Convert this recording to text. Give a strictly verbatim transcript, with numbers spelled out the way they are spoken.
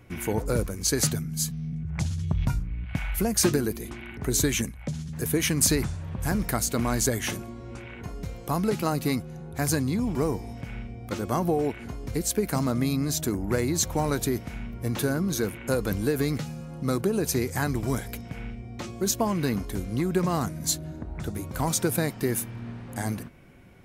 for urban systems. Flexibility, precision, efficiency and customization. Public lighting has a new role, but above all, it's become a means to raise quality in terms of urban living, mobility and work, responding to new demands to be cost-effective and